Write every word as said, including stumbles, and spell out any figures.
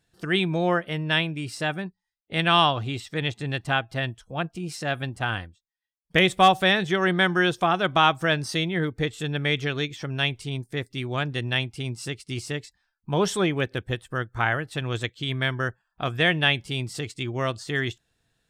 three more in ninety-seven. In all, he's finished in the top ten twenty-seven times. Baseball fans, you'll remember his father, Bob Friend Senior, who pitched in the major leagues from nineteen fifty-one to nineteen sixty-six, mostly with the Pittsburgh Pirates, and was a key member of their nineteen sixty World Series.